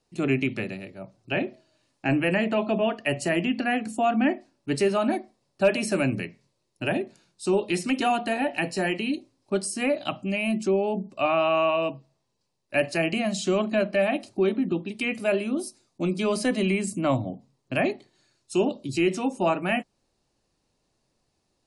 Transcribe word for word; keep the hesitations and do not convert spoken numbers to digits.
Security पे रहेगा, right. And when I talk about HID tracked format which is on a thirty seven bit, right. सो इसमें क्या होता है, एचआईडी खुद से अपने जो एचआईडी इंश्योर करता है कि कोई भी डुप्लीकेट वैल्यूज उनकी ओर से रिलीज ना हो, राइट। सो ये जो फॉर्मेट